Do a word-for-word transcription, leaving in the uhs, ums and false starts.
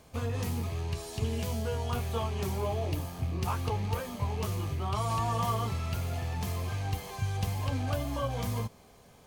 You've been left on your own, like a rainbow in the dawn. A rainbow in the